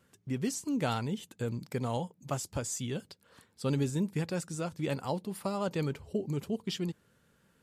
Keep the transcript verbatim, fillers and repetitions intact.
Wir wissen gar nicht ähm, genau, was passiert, sondern wir sind, wie hat er es gesagt, wie ein Autofahrer, der mit, Ho- mit Hochgeschwindigkeit